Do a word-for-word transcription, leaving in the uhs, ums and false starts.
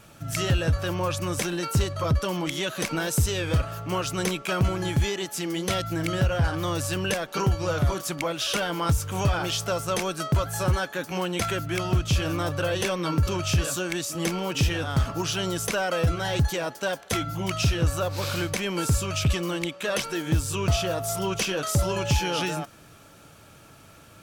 деле ты можно залететь, потом уехать на север. Можно никому не верить и менять номера, но земля круглая, хоть и большая Москва. Мечта заводит пацана, как Моника Белуччи. Над районом тучи, совесть не мучает. Уже не старые Найки, а тапки Гуччи. Запах любимой сучки, но не каждый везучий. От случая к случаю жизнь